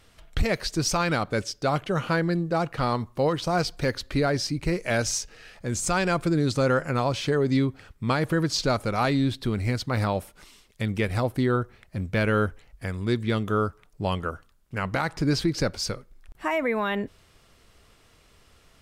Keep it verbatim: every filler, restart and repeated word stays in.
Picks to sign up. That's drhyman.com forward slash picks, P I C K S, and sign up for the newsletter, and I'll share with you my favorite stuff that I use to enhance my health and get healthier and better and live younger, longer. Now back to this week's episode. Hi, everyone.